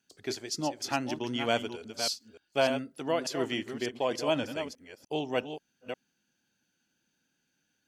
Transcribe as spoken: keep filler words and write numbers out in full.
because if it's not tangible new evidence, then the right to review can be applied to anything. Already